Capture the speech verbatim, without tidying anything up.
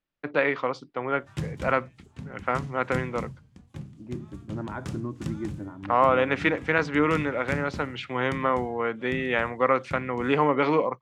تلاقي خلاص أنت مودك اتقلب فاهم مية وتمانين درجة. جدًا، أنا معاك في النقطة دي جدًا عامةً آه، لإن يعني. في ن في ناس بيقولوا إن الأغاني مثلًا مش مهمة ودي يعني مجرد فن، وليه هُم بياخدوا أر